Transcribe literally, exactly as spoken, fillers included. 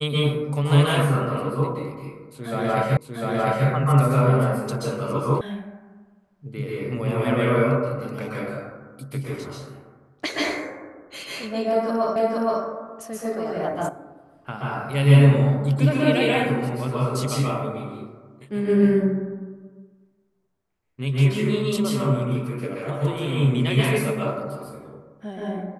に、こんなやつなんだぞって言って、通愛、通愛、パンツ使うやつになっちゃったんだぞって。で、もうやめろよって何回か言ってきましたね。意外と、意外と、そういうことやった。はい。いや、でも、行くだけ偉いと思う。わざわざ千葉に。うん。ね、急に千葉に行くけど、本当に見投げするかったんですよ。はい。